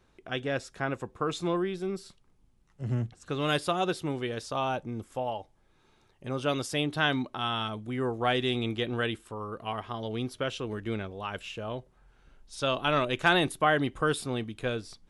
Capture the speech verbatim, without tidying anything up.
I guess kind of for personal reasons. Mm-hmm. It's because when I saw this movie, I saw it in the fall. And it was around the same time uh, we were writing and getting ready for our Halloween special. We were doing a live show. So, I don't know. It kind of inspired me personally because